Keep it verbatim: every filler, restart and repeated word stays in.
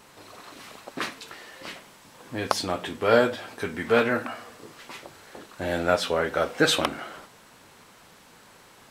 It's not too bad, could be better, and that's why I got this one.